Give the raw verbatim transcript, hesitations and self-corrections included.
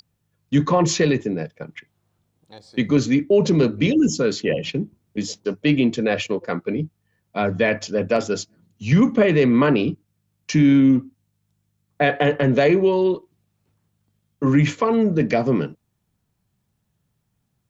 You can't sell it in that country. I see. Because the Automobile Association is a big international company uh, that, that does this. You pay them money to, and, and they will refund the government